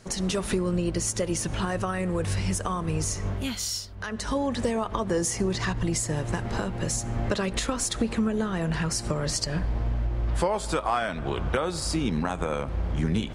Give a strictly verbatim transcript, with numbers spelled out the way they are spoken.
Joffrey will need a steady supply of ironwood for his armies. Yes. I'm told there are others who would happily serve that purpose, but I trust we can rely on House Forrester. Forrester Ironwood does seem rather unique.